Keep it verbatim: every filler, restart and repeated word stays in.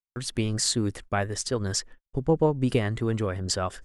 being soothed by the stillness, Popopo began to enjoy himself.